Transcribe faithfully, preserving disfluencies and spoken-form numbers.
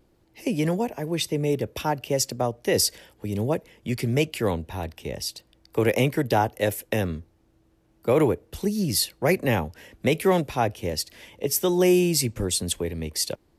Hey, you know what? I wish they made a podcast about this. Well, you know what? You can make your own podcast. Go to anchor dot f m. Go to it, please, right now. Make your own podcast. It's the lazy person's way to make stuff.